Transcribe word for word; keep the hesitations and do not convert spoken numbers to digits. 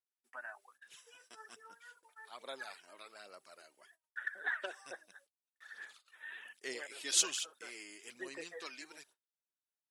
paraguas. ábrala, ábrala la paraguas. eh, bueno, Jesús, eh, el movimiento libre